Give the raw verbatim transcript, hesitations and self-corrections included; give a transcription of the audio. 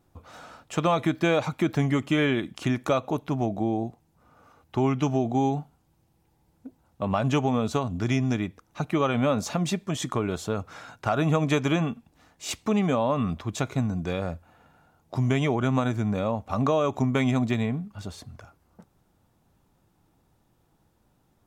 초등학교 때 학교 등굣길 길가 꽃도 보고 돌도 보고 만져보면서 느릿느릿 학교 가려면 삼십 분씩 걸렸어요. 다른 형제들은 십 분이면 도착했는데 군뱅이 오랜만에 듣네요. 반가워요 군뱅이 형제님 하셨습니다.